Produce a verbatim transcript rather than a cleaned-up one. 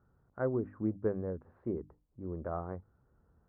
I wish we'd been there to see it, you and I.